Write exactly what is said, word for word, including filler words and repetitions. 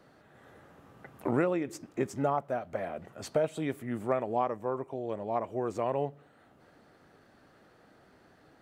Really, it's, it's not that bad, especially if you've run a lot of vertical and a lot of horizontal.